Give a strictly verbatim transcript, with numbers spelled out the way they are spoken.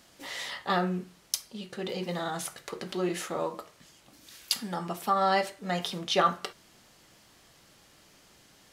Um, you could even ask, put the blue frog number five, make him jump.